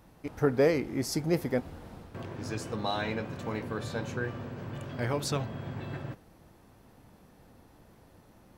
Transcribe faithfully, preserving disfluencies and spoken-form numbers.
per day is significant. Is this the mine of the twenty-first century? I hope so.